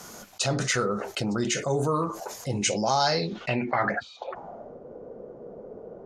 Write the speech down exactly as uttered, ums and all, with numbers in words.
Temperature can reach over in July and August.